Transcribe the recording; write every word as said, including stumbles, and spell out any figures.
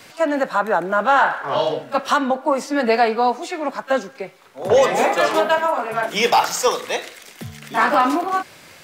했는데 밥이 왔나 봐. 어. 그러니까 밥 먹고 있으면 내가 이거 후식으로 갖다 줄게. 오, 진짜로? 이게 맛있어 근데? 나도 안 먹어.